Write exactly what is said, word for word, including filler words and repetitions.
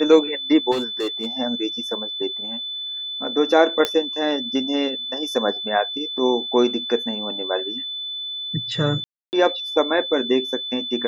लोग हिंदी बोल लेते हैं, अंग्रेजी समझ लेते हैं। अ, दो चार परसेंट हैं जिन्हें नहीं समझ में आती, तो कोई दिक्कत नहीं होने वाली है। अच्छा। कि आप समय पर देख सकते हैं टिकट